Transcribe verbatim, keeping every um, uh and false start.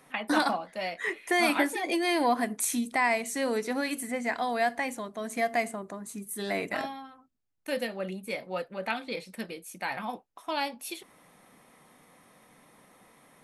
还早，对，嗯，对，可而且是因为我很期待，所以我就会一直在想，哦，我要带什么东西，要带什么东西之类的。啊，对对，我理解，我我当时也是特别期待，然后后来其实。